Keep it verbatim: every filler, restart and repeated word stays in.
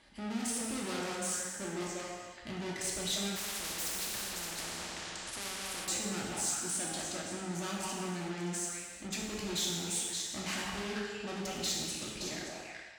And these simple words, the look, and the expression of her face, for two months the subject of inexhaustible memories, interpretations, and happy meditations for Pierre.